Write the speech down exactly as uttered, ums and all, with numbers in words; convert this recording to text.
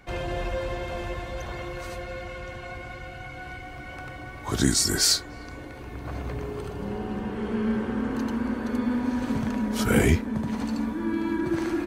What is this? Faye?